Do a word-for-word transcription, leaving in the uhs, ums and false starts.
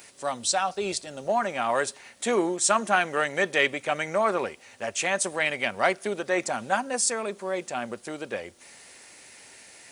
from southeast in the morning hours to sometime during midday becoming northerly. That chance of rain again right through the daytime, not necessarily parade time, but through the day.